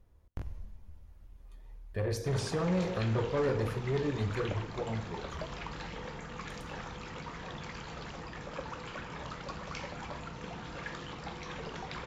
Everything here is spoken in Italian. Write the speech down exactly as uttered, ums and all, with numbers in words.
Per estensione andò poi a definire l'intero gruppo compreso.